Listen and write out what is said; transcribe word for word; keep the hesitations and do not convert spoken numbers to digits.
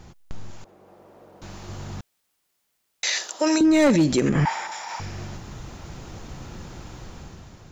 У меня, видимо.